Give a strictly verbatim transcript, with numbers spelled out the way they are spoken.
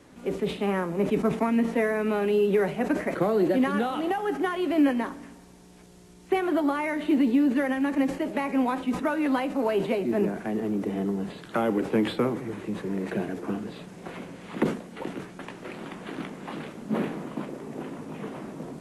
It's a sham, and if you perform the ceremony, you're a hypocrite. Carly, that's not, enough. You know it's not even enough. Sam is a liar, she's a user, and I'm not going to sit back and watch you throw your life away, Jason. Yeah, I, I need to handle this. I would think so. Everything's going to work out, I promise.